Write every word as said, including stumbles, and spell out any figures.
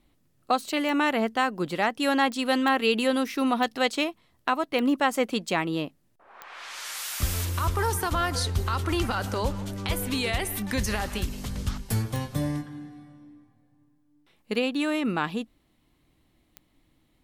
ઓસ્ટ્રેલિયામાં રહેતા ગુજરાતીઓના જીવનમાં રેડિયોનું શું મહત્વ છે, આવો તેમની પાસેથી જ જાણીએ. આપણો સમાજ, આપણી વાતો. એસબીએસ ગુજરાતી. રેડિયો એ માહિતી